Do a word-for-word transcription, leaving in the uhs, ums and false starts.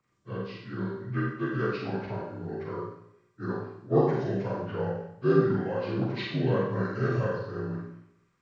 That's, you know, did, did the extra amount of time in the military, you know, worked a full-time job, then utilized it, went to school at night and had a family.